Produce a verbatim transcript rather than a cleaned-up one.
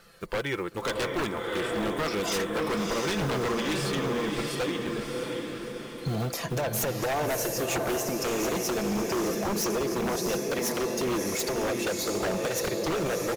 парировать. Ну, как я понял. То есть у него тоже это такое направление, у которого есть сильные представители. Mm-hmm. Да, кстати, да, у нас есть случай пояснить зрителям, ты в курсе, зрители, может, нет, прескриптивизм. Что мы вообще обсуждаем? Прескриптивизм — это